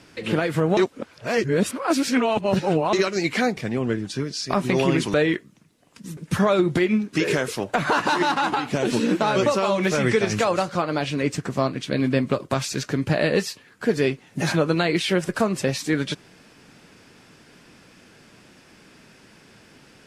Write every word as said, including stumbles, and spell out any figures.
Late for a walk. Hey, yes, I don't think you can, can you, on Radio two? It's, I think he was be probing. Be careful. Be, be, be careful. No, but football is as good as gold. I can't imagine he took advantage of any of them Blockbusters competitors, could he? Nah. It's not the nature of the contest. He'd have just